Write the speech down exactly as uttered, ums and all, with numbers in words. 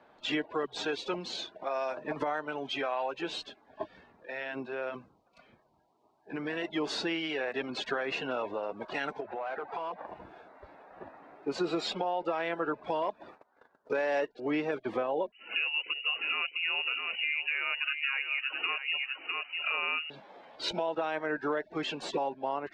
Geoprobe Systems, uh, environmental geologist, and um, in a minute you'll see a demonstration of a mechanical bladder pump. This is a small diameter pump that we have developed. Small diameter direct push installed monitor.